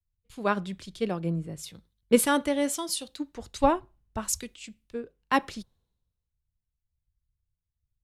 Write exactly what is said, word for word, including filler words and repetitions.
pouvoir dupliquer l'organisation. Mais c'est intéressant surtout pour toi parce que tu peux appliquer